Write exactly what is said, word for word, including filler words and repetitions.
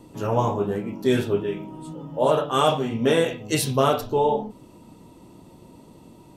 रवां हो जाएगी, तेज हो जाएगी। और आप मैं इस बात को